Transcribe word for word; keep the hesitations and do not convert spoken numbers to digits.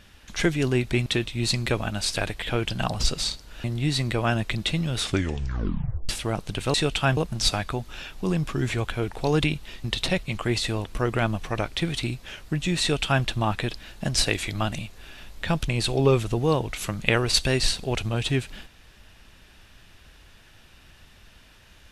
trivially painted using Goanna static code analysis. And using Goanna continuously throughout the development cycle will improve your code quality, and detect, increase your programmer productivity, reduce your time to market, and save you money. Companies all over the world, from aerospace, automotive,